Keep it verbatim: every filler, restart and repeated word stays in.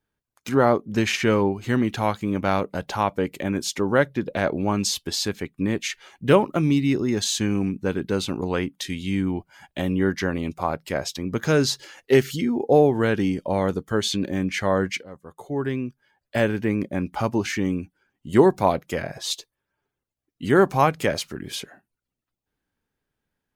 throughout this show hear me talking about a topic and it's directed at one specific niche, don't immediately assume that it doesn't relate to you and your journey in podcasting. Because if you already are the person in charge of recording, editing, and publishing your podcast, you're a podcast producer.